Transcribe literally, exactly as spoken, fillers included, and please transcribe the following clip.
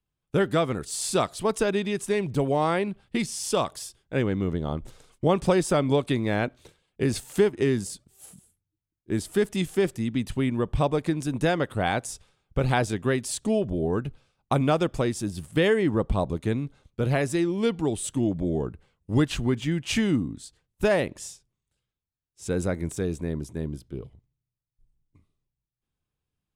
Their governor sucks. What's that idiot's name? DeWine? He sucks. Anyway, moving on. One place I'm looking at is fi- is is fifty-fifty between Republicans and Democrats, but has a great school board. Another place is very Republican, but has a liberal school board. Which would you choose? Thanks. Says I can say his name. His name is Bill.